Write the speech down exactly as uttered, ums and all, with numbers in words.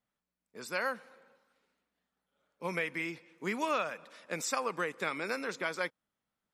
Is there? Well, maybe we would and celebrate them. And then there's guys like